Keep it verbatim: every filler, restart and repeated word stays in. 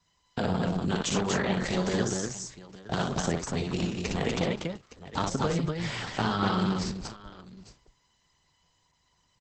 Um, I'm not sure where Enfield is. Uh, looks like maybe Connecticut, possibly. Um,